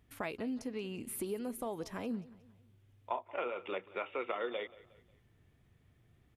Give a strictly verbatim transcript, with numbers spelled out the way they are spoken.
frightening to be seeing this all the time. Oh, like, this is our, like,